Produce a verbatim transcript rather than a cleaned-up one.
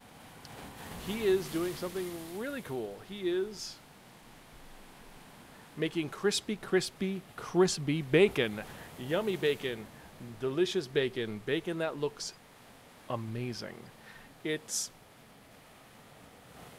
he is doing something really cool. He is making crispy, crispy, crispy bacon. Yummy bacon, delicious bacon, bacon that looks amazing. It's